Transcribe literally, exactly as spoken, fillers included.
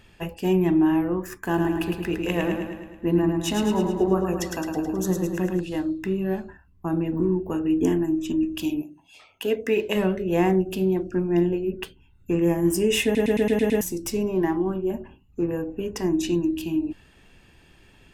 la Kenya maarufu kama K P L lina mchango mkubwa katika kukuza vipaji vya mpira wa miguu kwa vijana nchini Kenya. K P L, yaani Kenya Premier League, ilianzishwa sitini na moja iliyopita nchini Kenya.